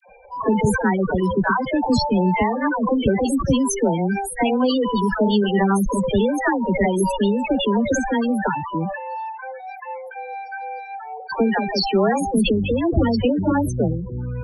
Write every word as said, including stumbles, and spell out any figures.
contestare qualificate questioni interne o complete disposizione. Hai un aiuto disponibile dalla nostra esperienza anche per allestimenti e piani personalizzati. Contattaci ora su Centino per maggiori informazioni.